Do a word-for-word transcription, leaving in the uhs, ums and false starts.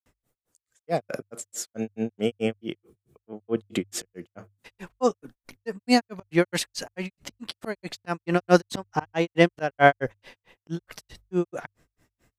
Yeah, that- that's one me. You- What would you do, Sergio? Well, let me ask about yours. 'Cause are you thinking, for example, you know, there's some i- items that are looked to